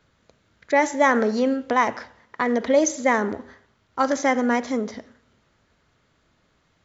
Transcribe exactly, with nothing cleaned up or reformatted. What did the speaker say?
dress them in black, and place them outside my tent.